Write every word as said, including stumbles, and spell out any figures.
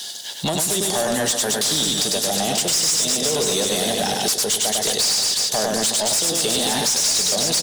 Monthly partners are key to the financial sustainability of Anabaptist Perspectives. Partners also gain access to bonus